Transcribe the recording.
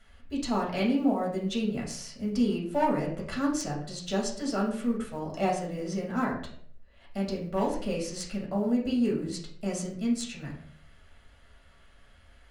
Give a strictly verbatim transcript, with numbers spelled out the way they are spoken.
be taught any more than genius. Indeed, for it, the concept is just as unfruitful as it is in art, and in both cases can only be used as an instrument.